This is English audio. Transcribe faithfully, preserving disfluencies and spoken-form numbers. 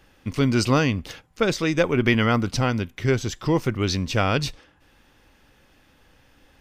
in Flinders Lane. Firstly, that would have been around the time that Curtis Crawford was in charge.